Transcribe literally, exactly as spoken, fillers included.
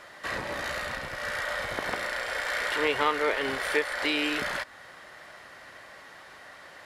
three hundred fifty